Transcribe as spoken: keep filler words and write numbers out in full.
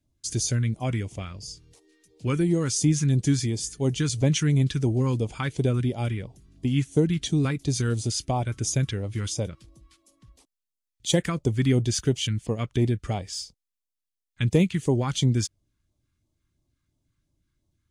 discerning audiophiles. Whether you're a seasoned enthusiast or just venturing into the world of high-fidelity audio, the E thirty-two Lite deserves a spot at the center of your setup. Check out the video description for updated price. And thank you for watching this